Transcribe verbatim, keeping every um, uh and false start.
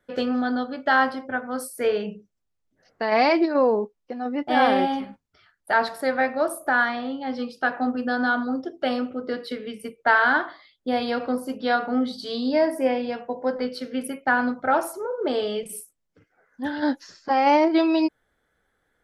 Tenho uma novidade para você. Sério? Que novidade. É, acho que você vai gostar, hein? A gente está combinando há muito tempo de eu te visitar, e aí eu consegui alguns dias, e aí eu vou poder te visitar no próximo mês. Sério, menina?